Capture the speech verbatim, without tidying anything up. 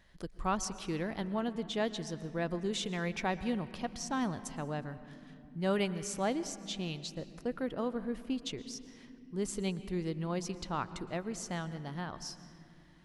The prosecutor and one of the judges of the Revolutionary Tribunal kept silence, however, noting the slightest change that flickered over her features, listening through the noisy talk to every sound in the house.